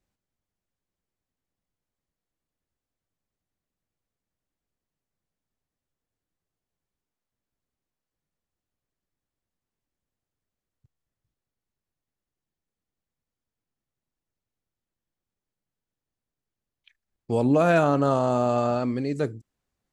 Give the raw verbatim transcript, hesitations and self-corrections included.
والله انا من ايدك